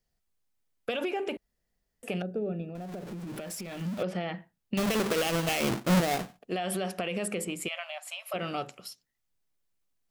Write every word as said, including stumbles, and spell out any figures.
Pero fíjate que no tuvo ninguna participación, o sea, nunca lo pelaron a él. O sea, las, las parejas que se hicieron así fueron otros.